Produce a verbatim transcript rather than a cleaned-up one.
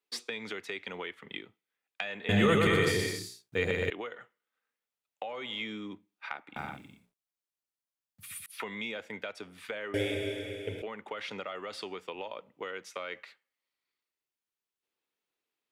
things are taken away from you. And in, in your, your case, case, they were. Are you happy? For me, I think that's a very important question that I wrestle with a lot, where it's like,